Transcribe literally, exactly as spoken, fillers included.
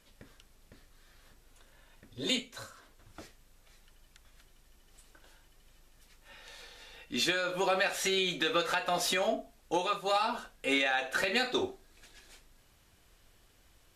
litres. Je vous remercie de votre attention. Au revoir et à très bientôt.